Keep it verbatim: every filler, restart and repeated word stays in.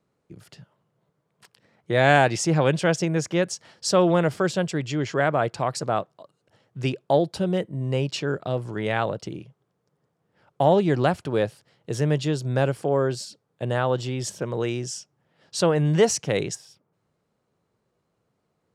Yeah, do you see how interesting this gets? So when a first century Jewish rabbi talks about the ultimate nature of reality, all you're left with is images, metaphors, analogies, similes. So in this case,